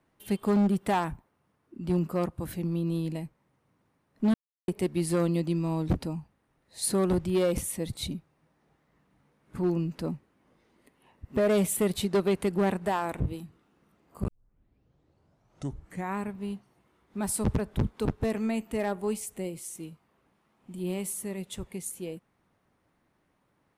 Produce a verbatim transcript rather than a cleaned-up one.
fecondità di un corpo femminile. Non avete bisogno di molto, solo di esserci. Punto. Per esserci dovete guardarvi, toccarvi, ma soprattutto permettere a voi stessi di essere ciò che siete.